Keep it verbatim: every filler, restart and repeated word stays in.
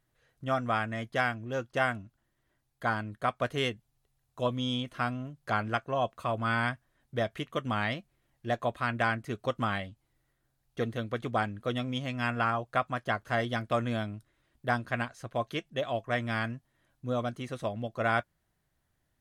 ย้อนว่านายจ้างเลิกจ้างการกลับประเทศก็มีทั้งการลักลอบเข้ามาแบบผิดกฎหมายและก็ผ่านด่านถูกกฎหมายจนถึงปัจจุบันก็ยังมีแรงงานลาวกลับมาจากไทยอย่างต่อเนื่องดังคณะเฉพาะกิจได้ออกรายงานเมื่อวันที่ยี่สิบสองมกราคม